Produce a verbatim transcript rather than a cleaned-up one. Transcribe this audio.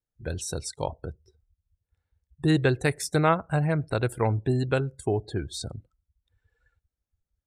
Bibelsällskapet. Bibeltexterna är hämtade från Bibel tvåtusen.